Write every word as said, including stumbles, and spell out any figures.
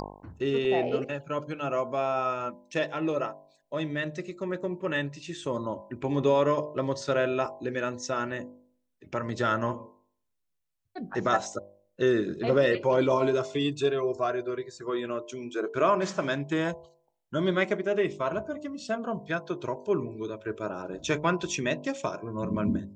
E non Ok. è proprio una roba... Cioè, allora, ho in mente che come componenti ci sono il pomodoro, la mozzarella, le melanzane, il parmigiano E e basta. basta. E e Hai vabbè, e poi preferito? l'olio da friggere o vari odori che si vogliono aggiungere. Però onestamente non mi è mai capitato di farla perché mi sembra un piatto troppo lungo da preparare. Cioè, quanto ci metti a farlo normalmente?